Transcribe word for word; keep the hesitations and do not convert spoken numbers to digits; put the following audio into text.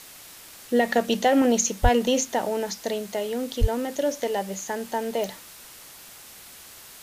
La capital municipal dista unos treinta y un kilómetros de la de Santander.